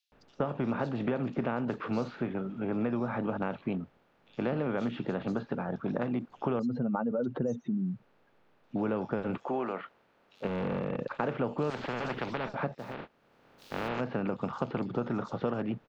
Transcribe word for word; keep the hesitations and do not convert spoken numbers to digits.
صاحبي محدش بيعمل كده عندك في مصر غير غير نادي واحد واحنا عارفينه. الاهلي ما بيعملش كده عشان بس تبقى عارف، الاهلي كولر مثلا معانا بقاله ثلاث سنين. ولو كان كولر آه عارف، لو كولر السنه دي كان بيلعب حتى حاجه، مثلا لو كان خسر البطولات اللي خسرها دي